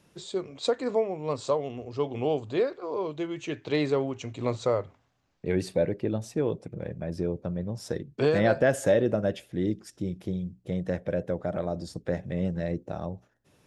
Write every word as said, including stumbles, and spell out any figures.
Esse- será que eles vão lançar um, um jogo novo dele ou The Witcher três é o último que lançaram? Eu espero que lance outro, velho, mas eu também não sei. É, Tem né? até série da Netflix que quem, quem interpreta é o cara lá do Superman, né, e tal.